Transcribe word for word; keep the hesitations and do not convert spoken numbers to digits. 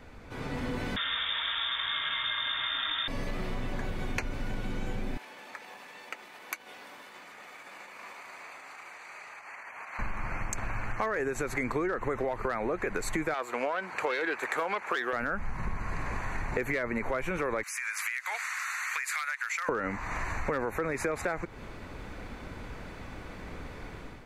Alright, this does conclude our quick walk around look at this two thousand one Toyota Tacoma Pre-Runner. If you have any questions or would like to see this vehicle, please contact our showroom. One of our friendly sales staff